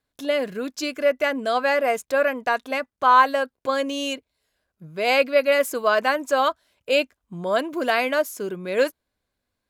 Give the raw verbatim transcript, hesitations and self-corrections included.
कितलें रुचीक रे त्या नव्या रॅस्टोरंटांतलें पालक पनीर. वेगवेगळ्या सुवादांचो एक मनभुलायणो सुरमेळच.